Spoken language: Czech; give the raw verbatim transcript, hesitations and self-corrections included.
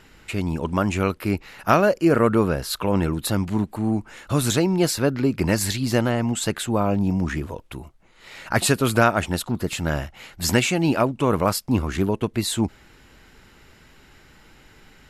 Čení od manželky, ale i rodové sklony Lucemburků ho zřejmě svedly k nezřízenému sexuálnímu životu. Ač se to zdá až neskutečné, vznešený autor vlastního životopisu